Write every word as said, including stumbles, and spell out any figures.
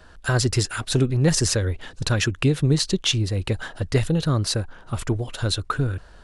as it is absolutely necessary that I should give Mister Cheesacre a definite answer after what has occurred.